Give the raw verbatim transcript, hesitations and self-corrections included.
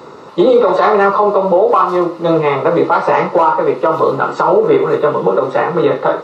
Dĩ nhiên Cộng sản Việt Nam không công bố bao nhiêu ngân hàng đã bị phá sản qua cái việc cho mượn nợ xấu, việc để cho mượn bất động sản. Bây giờ